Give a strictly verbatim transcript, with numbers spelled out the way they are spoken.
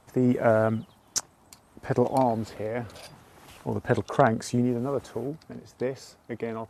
the um, pedal arms here, or the pedal cranks, you need another tool, and it's this. Again, I'll